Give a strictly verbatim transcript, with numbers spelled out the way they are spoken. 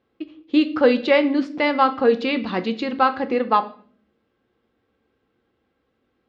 ही खंयचेंय नुस्तें वा खंयचीय भाजी चिरपा खातीर वाप